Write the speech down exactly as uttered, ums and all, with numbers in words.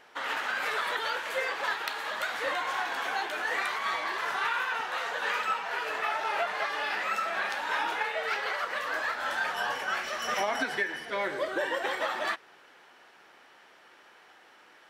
Oh, I'm just getting started.